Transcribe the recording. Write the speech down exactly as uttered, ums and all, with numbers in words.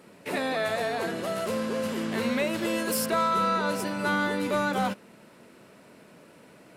And maybe the stars align, but I